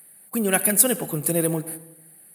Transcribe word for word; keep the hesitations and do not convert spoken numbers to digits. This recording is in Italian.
Quindi una canzone può contenere molto